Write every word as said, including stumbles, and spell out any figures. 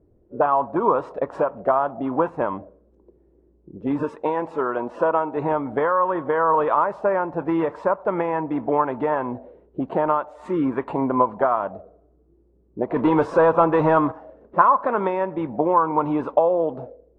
thou doest, except God be with him? Jesus answered and said unto him, Verily, verily, I say unto thee, except a man be born again, he cannot see the kingdom of God. Nicodemus saith unto him, How can a man be born when he is old?